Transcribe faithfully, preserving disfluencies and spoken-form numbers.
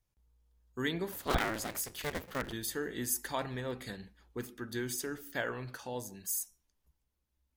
Ring of Fire's executive producer is Scott Millican, with producer Farron Cousins.